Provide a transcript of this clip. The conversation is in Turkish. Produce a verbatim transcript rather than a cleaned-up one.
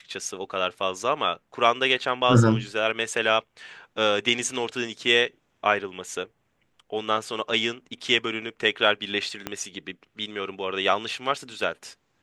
açıkçası o kadar fazla ama Kur'an'da geçen Hı bazı hı. mucizeler mesela e, denizin ortadan ikiye ayrılması. Ondan sonra ayın ikiye bölünüp tekrar birleştirilmesi gibi. Bilmiyorum bu arada yanlışım varsa düzelt.